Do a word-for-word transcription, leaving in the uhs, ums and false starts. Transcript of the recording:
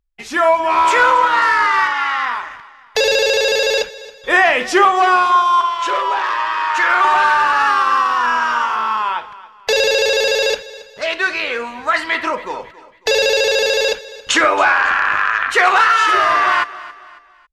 Чувак! Чувак! Эй, чувак! Чувак! Чувак! Эй, Дуги, возьми трубку. Чувак! Чувак!